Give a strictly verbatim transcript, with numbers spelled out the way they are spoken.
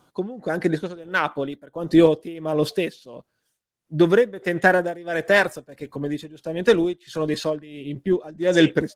comunque anche il discorso del Napoli, per quanto io tema lo stesso, dovrebbe tentare ad arrivare terza, perché come dice giustamente lui ci sono dei soldi in più al di là del prestigio.